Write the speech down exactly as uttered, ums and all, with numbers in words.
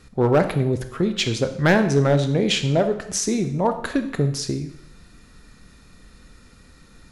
We're reckoning with creatures that man's imagination never conceived nor could conceive.